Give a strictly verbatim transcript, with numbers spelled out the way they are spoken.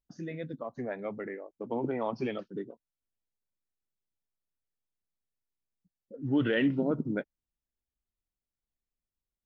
से लेंगे तो काफी महंगा पड़ेगा, तो कहूँ कहीं और से लेना पड़ेगा। वो रेंट बहुत